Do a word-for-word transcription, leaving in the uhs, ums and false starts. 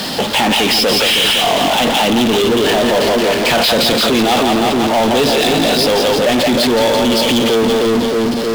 of pancakes. So um, I, I needed a little help of, of catch up to clean up and all this. And so thank you to all these people.